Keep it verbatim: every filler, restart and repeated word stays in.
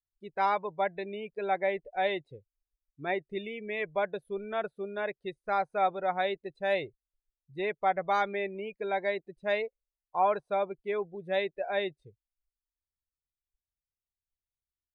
किताब बड्ड नीक लगैत अछि, मैथिलीमे बड्ड सुन्नर सुन्नर खिस्सासभ रहैत छै, जे पढ़बामे नीक लगैत छै आओर सब केओ बुझैत अछि।